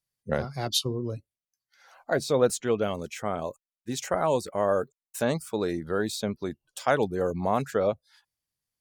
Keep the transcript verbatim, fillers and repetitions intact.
Right. Uh, absolutely. All right, so let's drill down on the trial. These trials are thankfully very simply titled. They are a mantra.